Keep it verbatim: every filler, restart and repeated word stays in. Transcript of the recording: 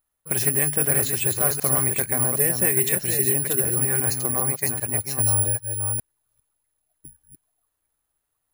Presidente della Società Astronomica Canadese e vicepresidente dell'Unione Astronomica Internazionale.